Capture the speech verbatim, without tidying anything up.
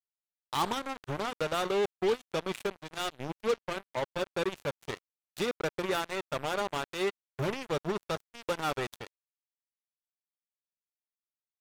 આમાંના ઘણા દલાલો કોઈ કમિશન વિના મ્યુચ્યુઅલ ફંડ ઓફર કરી શકશે, જે પ્રક્રિયાને તમારા માટે ઘણી વધુ સસ્તી બનાવે છે.